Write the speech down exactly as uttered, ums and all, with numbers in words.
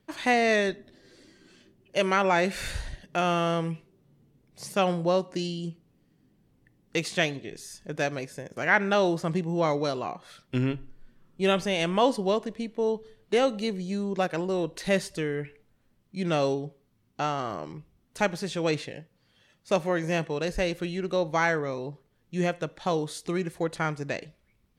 I've had in my life um, some wealthy exchanges, if that makes sense. Like I know some people who are well off. Mm-hmm. You know what I'm saying? And most wealthy people, they'll give you like a little tester, you know, um, type of situation. So for example, they say for you to go viral, you have to post three to four times a day.